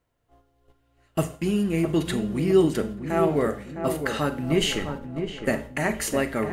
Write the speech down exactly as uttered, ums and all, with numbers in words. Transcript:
of being able to wield a power of cognition that acts like a